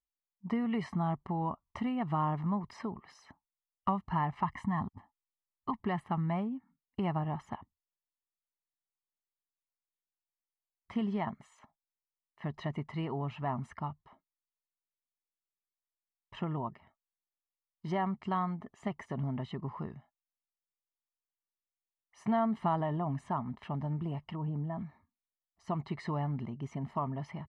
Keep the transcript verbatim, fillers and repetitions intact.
Du lyssnar på Tre varv motsols av Per Faxneld. Uppläst av mig, Eva Röse. Till Jens, för trettiotre års vänskap. Prolog. Jämtland sextonhundratjugosju. Snön faller långsamt från den blekgrå himlen, som tycks oändlig i sin formlöshet.